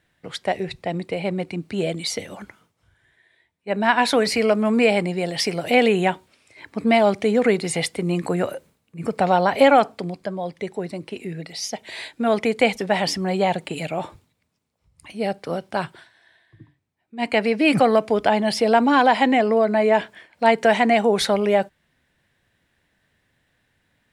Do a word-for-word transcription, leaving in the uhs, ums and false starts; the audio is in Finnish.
sitä yhtään, miten hemmetin pieni se on. Ja mä asuin silloin, minun mieheni vielä silloin eli, ja, mutta me oltiin juridisesti niin kuin jo niin kuin tavallaan erottu, mutta me oltiin kuitenkin yhdessä. Me oltiin tehty vähän semmoinen järkiero. Ja tuota, mä kävin viikonloput aina siellä maalla hänen luona ja laitoin hänen huusollia.